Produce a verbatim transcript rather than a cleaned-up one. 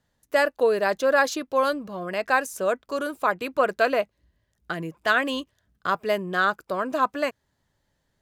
रस्त्यार कोयराच्यो राशी पळोवन भोंवडेकार सट करून फाटीं परतले आनी तांणीं आपलें नाक तोंड धांपलें.